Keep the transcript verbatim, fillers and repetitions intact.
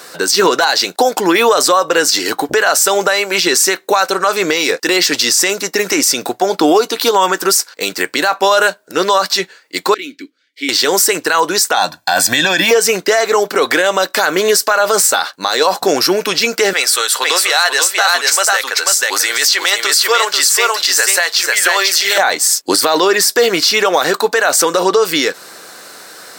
de rodagem, concluiu as obras de recuperação da M G C quatrocentos e noventa e seis, trecho de cento e trinta e cinco vírgula oito quilômetros entre Pirapora, no norte, e Corinto, região central do estado. As melhorias integram o programa Caminhos para Avançar, maior conjunto de intervenções rodoviárias, rodoviárias das, últimas, das décadas. últimas décadas. Os investimentos, Os investimentos foram de cento e dezessete milhões de reais. Os valores permitiram a recuperação da rodovia,